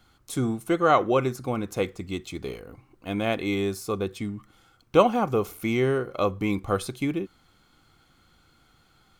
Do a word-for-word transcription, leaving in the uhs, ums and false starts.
to figure out what it's going to take to get you there. And that is so that you don't have the fear of being persecuted.